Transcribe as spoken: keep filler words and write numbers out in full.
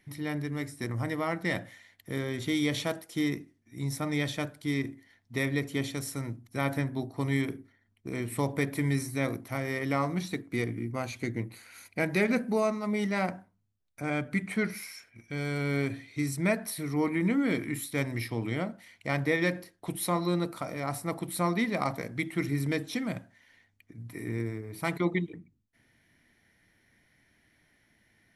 ilişkilendirmek isterim. Hani vardı ya, e, şey yaşat ki insanı yaşat ki devlet yaşasın. Zaten bu konuyu e, sohbetimizde ta- ele almıştık bir, bir başka gün. Yani devlet bu anlamıyla e, bir tür e, hizmet rolünü mü üstlenmiş oluyor? Yani devlet kutsallığını ka- aslında kutsal değil de bir tür hizmetçi mi? E, sanki o gün